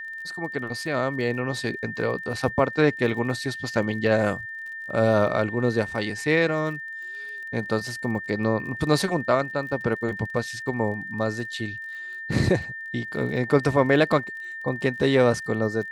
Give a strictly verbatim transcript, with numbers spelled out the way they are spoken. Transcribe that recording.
es como que no se llevaban bien unos e- entre otros. Aparte de que algunos tíos pues también ya, ah, algunos ya fallecieron. Entonces como que no, pues no se juntaban tanto, pero con mi papá sí es como más de chill. Y con, eh, con tu familia, ¿con, qué- con quién te llevas? ¿Con los de